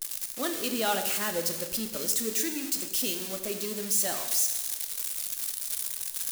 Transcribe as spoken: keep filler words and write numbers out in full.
One idiotic habit of the people is to attribute to the king what they do themselves.